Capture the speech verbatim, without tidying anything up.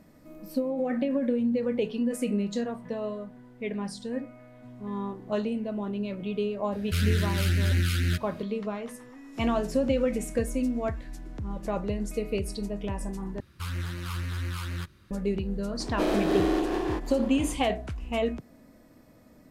So what they were doing, they were taking the signature of the headmaster uh, early in the morning every day, or weekly wise or quarterly wise, and also they were discussing what uh, problems they faced in the class among the during the staff meeting. So these help help